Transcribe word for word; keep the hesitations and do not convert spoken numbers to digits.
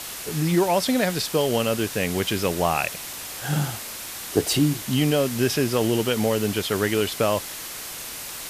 You're also going to have to spell one other thing, which is a lie. The T. You know this is a little bit more than just a regular spell.